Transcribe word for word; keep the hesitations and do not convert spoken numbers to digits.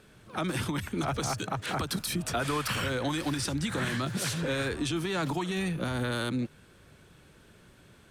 Ah mais ouais, non, pas, pas tout de suite. À d'autres. Euh, on est on est samedi quand même. Hein. Euh, je vais à Groyet. Euh,